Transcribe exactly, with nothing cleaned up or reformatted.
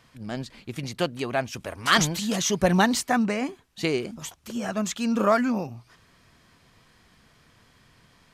Mans, i fins i tot hi haurà supermans. Hòstia, supermans també? Sí. Hòstia, doncs quin rotllo.